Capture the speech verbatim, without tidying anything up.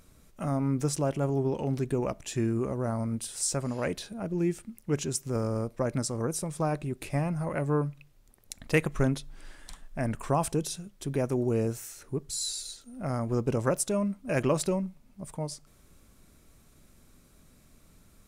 Um, this light level will only go up to around seven or eight, I believe, which is the brightness of a redstone flag. You can, however, take a print and craft it together with, whoops, uh, with a bit of redstone, uh, glowstone, of course.